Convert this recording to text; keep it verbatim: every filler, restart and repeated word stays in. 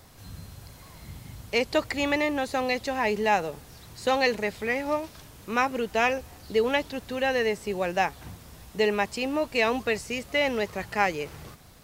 Estos crímenes no son hechos aislados, son el reflejo más brutal de una estructura de desigualdad, del machismo que aún persiste en nuestras calles.